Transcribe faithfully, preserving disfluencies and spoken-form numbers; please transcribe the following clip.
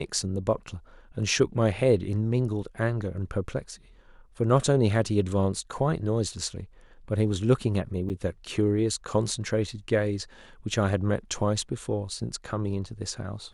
Nixon the butler, and shook my head in mingled anger and perplexity, for not only had he advanced quite noiselessly, but he was looking at me with that curious, concentrated gaze which I had met twice before since coming into this house.